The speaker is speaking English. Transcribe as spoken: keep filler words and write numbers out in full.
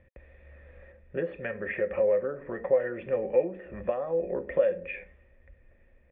This membership, however, requires no oath, vow, or pledge.